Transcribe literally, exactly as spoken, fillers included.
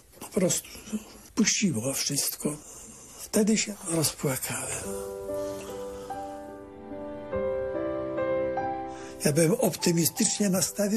Po prostu puściło wszystko. Wtedy się rozpłakałem. Ja byłem optymistycznie nastawiony.